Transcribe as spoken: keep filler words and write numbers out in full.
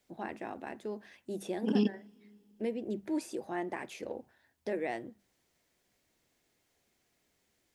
话照吧。就以前可能 嗯 maybe 你不喜欢打球的人，